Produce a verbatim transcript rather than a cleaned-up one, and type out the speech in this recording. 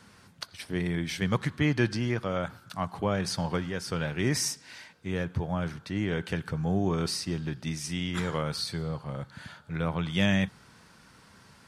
Je vais, je vais m'occuper de dire euh, en quoi elles sont reliées à Solaris et elles pourront ajouter euh, quelques mots euh, si elles le désirent euh, sur euh, leur lien.